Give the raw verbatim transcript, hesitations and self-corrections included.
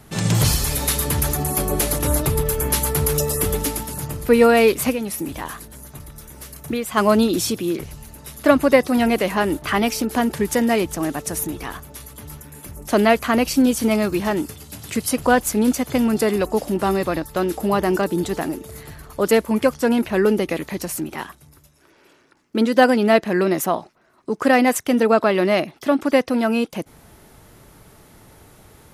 브이오에이 세계뉴스입니다. 미 상원이 이십이일 트럼프 대통령에 대한 탄핵 심판 둘째 날 일정을 마쳤습니다. 전날 탄핵 심리 진행을 위한 규칙과 증인 채택 문제를 놓고 공방을 벌였던 공화당과 민주당은 어제 본격적인 변론 대결을 펼쳤습니다. 민주당은 이날 변론에서 우크라이나 스캔들과 관련해 트럼프 대통령이 대...